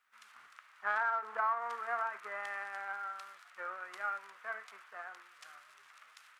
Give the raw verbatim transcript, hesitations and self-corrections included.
Down, down will I get to a young Turkish town.